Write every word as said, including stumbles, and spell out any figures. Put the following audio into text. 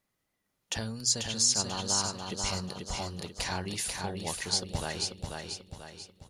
Towns such as Salalah depend upon the Caliph for water supply.